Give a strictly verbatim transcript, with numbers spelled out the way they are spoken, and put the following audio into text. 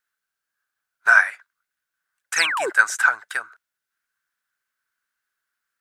Nej, tänk inte ens tanken.